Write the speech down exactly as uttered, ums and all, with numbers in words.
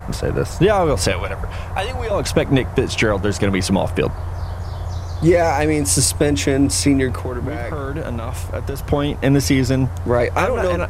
I'll say this. Yeah, I'll say it, whatever. I think we all expect Nick Fitzgerald. There's going to be some off-field. Yeah, I mean, suspension, senior quarterback. We've heard enough at this point in the season. Right. I don't know. And I,